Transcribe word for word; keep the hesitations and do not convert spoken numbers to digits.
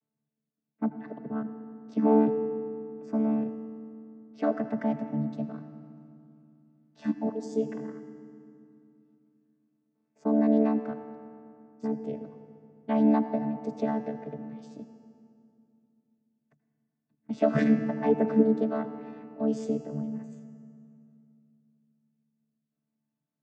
あとは基本その評価高いとこに行けば基本美味しいから、そんなになんかなんていうのラインナップがめっちゃ違うってわけでもないし、評価の高いとこに行けば美味しいと思います。